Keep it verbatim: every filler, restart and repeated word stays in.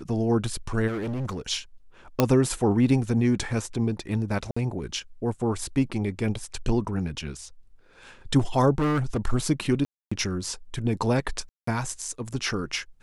the Lord's Prayer in English, others for reading the New Testament in that language, or for speaking against pilgrimages. To harbor the persecuted teachers, to neglect fasts of the Church,